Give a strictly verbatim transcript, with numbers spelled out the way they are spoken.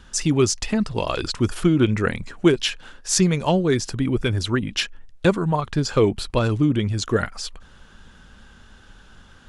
He was tantalized with food and drink, which, seeming always to be within his reach, ever mocked his hopes by eluding his grasp.